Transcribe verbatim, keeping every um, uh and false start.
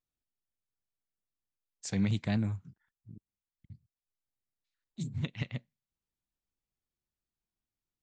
Soy mexicano.